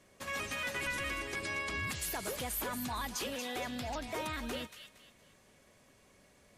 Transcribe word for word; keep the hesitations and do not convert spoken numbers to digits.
सबके समझिले मोडया में